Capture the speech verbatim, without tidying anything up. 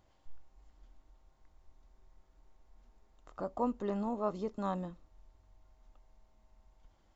в каком плену во вьетнаме